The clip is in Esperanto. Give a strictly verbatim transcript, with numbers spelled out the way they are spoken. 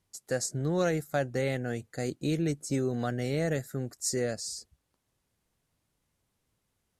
Estas nuraj fadenoj, kaj ili tiumaniere funkcias.